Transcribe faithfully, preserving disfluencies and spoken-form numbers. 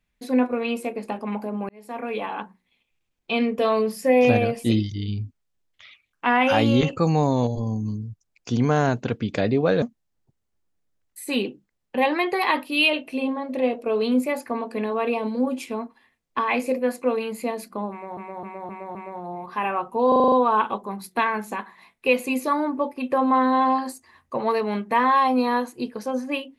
es una provincia que está como que muy desarrollada. Claro, Entonces, y ahí es hay, como clima tropical igual, ¿no? sí, realmente aquí el clima entre provincias como que no varía mucho. Hay ciertas provincias como, como, como Jarabacoa o Constanza que sí son un poquito más como de montañas y cosas así,